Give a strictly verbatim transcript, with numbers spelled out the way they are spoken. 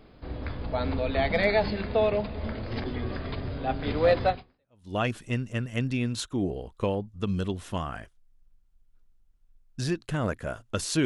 Cuando le agregas el toro, la pirueta. Of life in an Indian school called the Middle Five. Zitkalika, a Sioux